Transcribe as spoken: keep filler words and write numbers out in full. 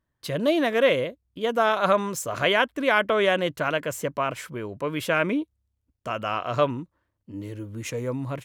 चेन्नैनगरे यदा अहं सहयात्रि आटोयाने चालकस्य पार्श्वे उपविशामि तदा अहं निर्विषयं हर्षामि।